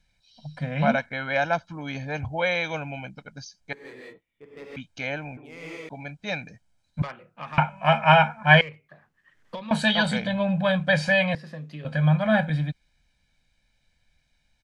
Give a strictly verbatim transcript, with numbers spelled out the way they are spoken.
Ok. para que veas la fluidez del juego, en el momento que te, que te, que te pique el muñeco, ¿me entiendes? Vale, ajá, a, a, a esta. ¿Cómo sé yo Ok, si tengo un buen P C en ese sentido? Te mando las especificaciones.